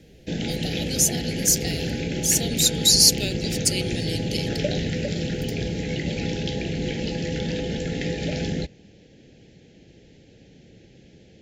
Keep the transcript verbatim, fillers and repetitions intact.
On the other side of the scale, some sources spoke of ten million dead.